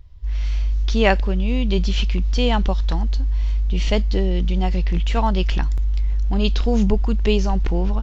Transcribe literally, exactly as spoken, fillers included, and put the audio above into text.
qui a connu des difficultés importantes du fait d'une agriculture en déclin. On y trouve beaucoup de paysans pauvres